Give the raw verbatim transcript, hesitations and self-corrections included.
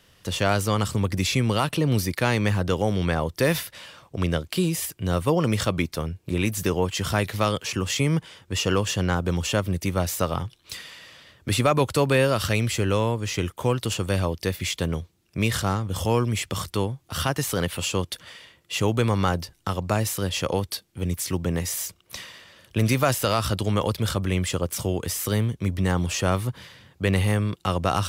את השעה הזו אנחנו מקדישים רק למוזיקאים מהדרום ומהעוטף, ומנרקיס נעבור למיכה ביטון, יליד שדרות שחי כבר שלושים ושלוש שנה במושב נתיב העשרה. בשבעה באוקטובר החיים שלו ושל כל תושבי העוטף השתנו. מיכה וכל משפחתו, אחת עשרה נפשות, שהו בממד ארבע עשרה שעות וניצלו בנס. לנתיב העשרה חדרו מאות מחבלים שרצחו עשרים מבני המושב, ביניהם ארבעה